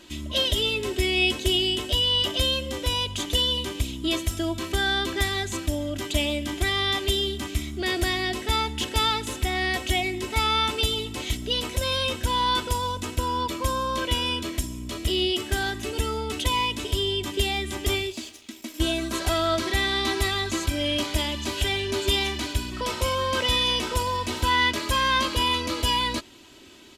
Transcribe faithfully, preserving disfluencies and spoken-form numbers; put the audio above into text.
I indyki, i indyczki, jest tu kwoka z kurczętami, mama kaczka z kaczętami, piękny kogut kukuryk i kot mruczek i pies Bryś. Więc od rana słychać wszędzie kukuryku, kwa, kwa, gęgę.